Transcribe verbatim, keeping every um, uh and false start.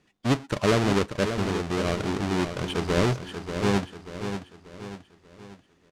Itt a legnagyobb technológia újítás az az, hogy